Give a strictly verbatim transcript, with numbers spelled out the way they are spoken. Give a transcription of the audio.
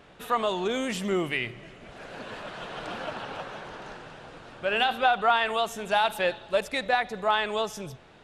from a luge movie. But enough about Brian Wilson's outfit. Let's get back to Brian Wilson's